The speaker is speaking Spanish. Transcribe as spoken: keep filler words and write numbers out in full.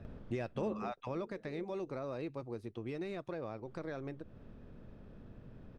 Y a todo, a todo lo que estén involucrado ahí, pues, porque si tú vienes y apruebas algo que realmente